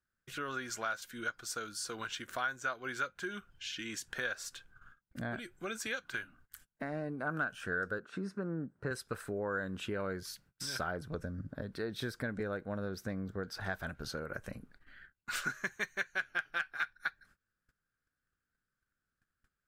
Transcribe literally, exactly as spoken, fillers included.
through these last few episodes, so when she finds out what he's up to, she's pissed. Uh, what, do you, what is he up to? And I'm not sure, but she's been pissed before, and she always yeah. sides with him. It, it's just going to be like one of those things where it's half an episode, I think.